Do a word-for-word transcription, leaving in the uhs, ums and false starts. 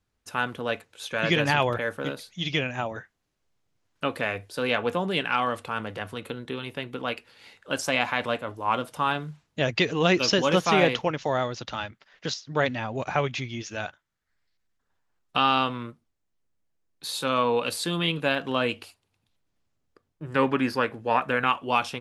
time to like strategize you get an and hour. prepare for this? You, you get an hour. Okay, so yeah, with only an hour of time, I definitely couldn't do anything. But like, let's say I had like a lot of time. Yeah, get, like, like so, let's say I... you had twenty-four hours of time. Just right now, what, how would you use that? Um, so assuming that like nobody's like wa they're not watching